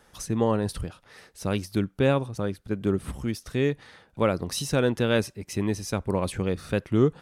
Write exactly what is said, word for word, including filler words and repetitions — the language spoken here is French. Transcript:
forcément à l'instruire. Ça risque de le perdre, ça risque peut-être de le frustrer. Voilà, donc si ça l'intéresse et que c'est nécessaire pour le rassurer, faites-le.